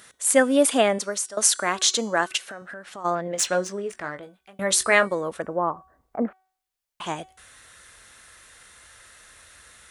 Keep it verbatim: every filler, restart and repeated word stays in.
Sylvia's hands were still scratched and roughed from her fall in Miss Rosalie's garden and her scramble over the wall, and her head.